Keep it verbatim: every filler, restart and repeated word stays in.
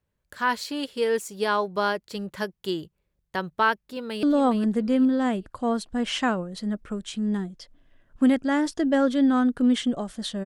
ꯈꯥꯁꯤ ꯍꯤꯜꯁ ꯌꯥꯎꯕ ꯆꯤꯡꯊꯛꯀꯤ ꯇꯝꯄꯥꯛꯀꯤ ꯃꯌꯥꯏ Along in the dim light caused by showers and approaching night, when at last the Belgian non-commissioned officer